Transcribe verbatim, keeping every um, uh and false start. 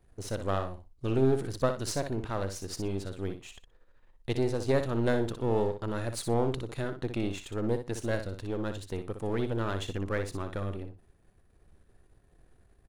said Raoul. The Louvre is but the second palace this news has reached. It is as yet unknown to all, and I had sworn to the Count de Guiche to remit this letter to your Majesty before even I should embrace my guardian.